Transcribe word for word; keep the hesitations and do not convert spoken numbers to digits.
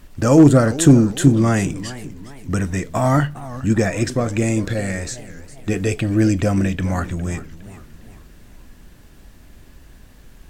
Those are the two two lanes. But if they are, you got Xbox Game Pass that they can really dominate the market with.